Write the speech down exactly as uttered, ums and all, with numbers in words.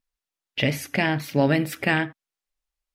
česká, slovenská,